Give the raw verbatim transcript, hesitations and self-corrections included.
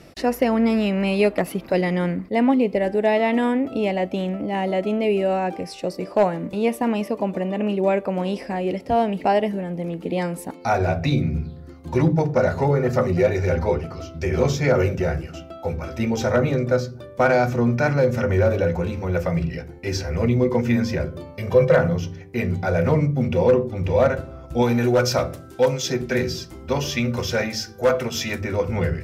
Ya hace un año y medio que asisto a la N O N. Leemos literatura de la N O N y de latín, la de latín debido a que yo soy joven, y esa me hizo comprender mi lugar como hija y el estado de mis padres durante mi crianza. A latín, grupos para jóvenes familiares de alcohólicos, de doce a veinte años. Compartimos herramientas para afrontar la enfermedad del alcoholismo en la familia. Es anónimo y confidencial. Encontranos en alanon punto org punto ar o en el WhatsApp once tres dos cinco seis cuatro siete dos nueve.